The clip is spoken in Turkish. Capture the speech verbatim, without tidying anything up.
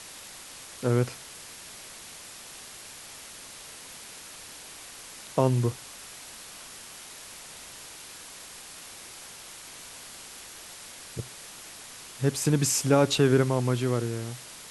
Evet. An bu. Hepsini bir silah çevirme amacı var ya.